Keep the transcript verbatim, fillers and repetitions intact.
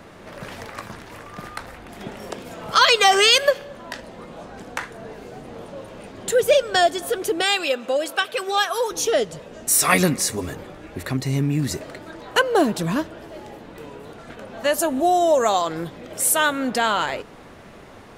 I know him! 'Twas him murdered some Temerian boys back in White Orchard. Silence, woman. We've come to hear music. A murderer? There's a war on. Some die.